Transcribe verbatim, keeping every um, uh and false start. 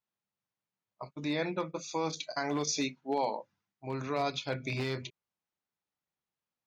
Up to the end of the First Anglo-Sikh War, Mulraj had behaved